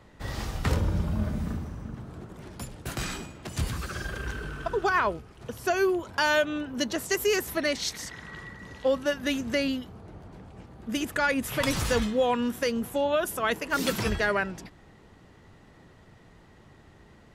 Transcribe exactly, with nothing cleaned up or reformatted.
Oh, wow. So, um, the Justiciars finished, or the, the, the, these guys finished the one thing for us, so I think I'm just going to go and